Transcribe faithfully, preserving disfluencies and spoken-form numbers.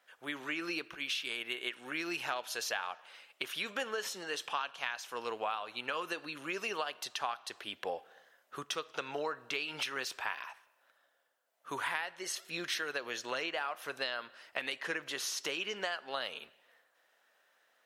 We really appreciate it. It really helps us out. If you've been listening to this podcast for a little while, you know that we really like to talk to people who took the more dangerous path, who had this future that was laid out for them, and they could have just stayed in that lane.